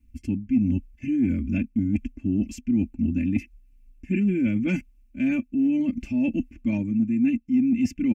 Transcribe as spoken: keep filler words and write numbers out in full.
så begynne å prøve deg ut på språkmodeller. Prøve eh, å ta oppgavene dine inn i språk